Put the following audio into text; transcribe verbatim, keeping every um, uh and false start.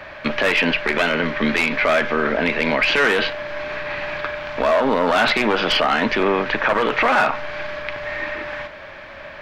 Limitations prevented him from being tried for anything more serious. Well, Lasky was assigned to, to cover the trial.